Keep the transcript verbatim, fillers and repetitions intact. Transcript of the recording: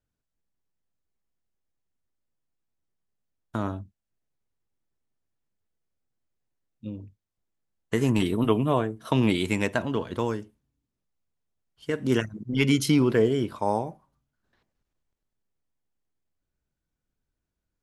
Ờ, ừ. Thế thì nghỉ cũng đúng thôi, không nghỉ thì người ta cũng đuổi thôi. Khiếp, đi làm như đi chill thế thì khó.